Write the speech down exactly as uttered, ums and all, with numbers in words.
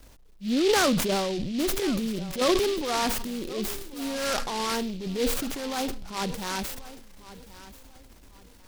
You know Joe, Mister D, Joe Dombrowski is here on the This Teacher Life podcast.